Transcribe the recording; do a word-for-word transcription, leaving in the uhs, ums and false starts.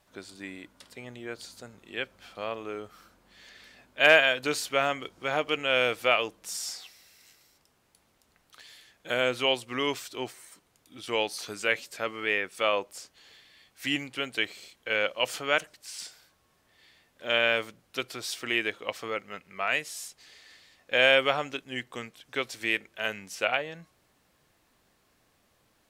Because die dingen niet uitzetten. Yep, hallo. Uh, dus we hebben, we hebben uh, veld. Uh, zoals beloofd of zoals gezegd hebben wij veld vierentwintig uh, afgewerkt. Uh, dit is volledig afgewerkt met mais. Uh, we gaan dit nu cultiveren en zaaien.